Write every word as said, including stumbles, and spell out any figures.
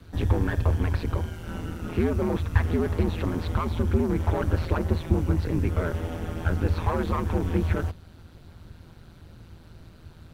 Met of Mexico. Here the most accurate instruments constantly record the slightest movements in the Earth, as this horizontal feature